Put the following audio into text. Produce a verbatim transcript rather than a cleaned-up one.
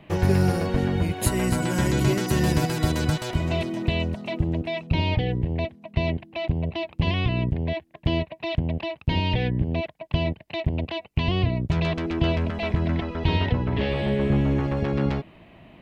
Good, you taste like you do.